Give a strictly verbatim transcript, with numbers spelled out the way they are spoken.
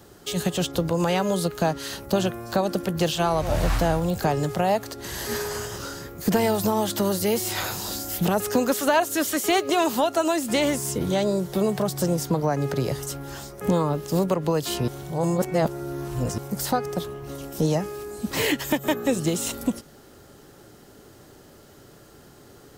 Очень хочу, чтобы моя музыка тоже кого-то поддержала. Это уникальный проект. Когда я узнала, что вот здесь, в братском государстве, в соседнем, вот оно здесь, я не, ну, просто не смогла не приехать. Вот, выбор был очевиден. Икс-фактор. И я здесь.